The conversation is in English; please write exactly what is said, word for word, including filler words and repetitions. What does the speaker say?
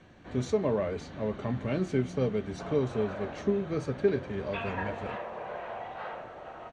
To summarize, our comprehensive survey discloses the true versatility of the method.